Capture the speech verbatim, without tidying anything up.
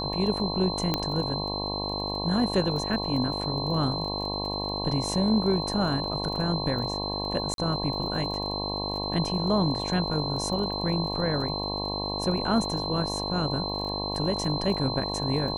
a beautiful blue tent to live in, and High Feather was happy enough for a while. But he soon grew tired of the cloudberries that the Star People ate, and he longed to tramp over the solid green prairie, so he asked his wife's father to let him take her back to the earth.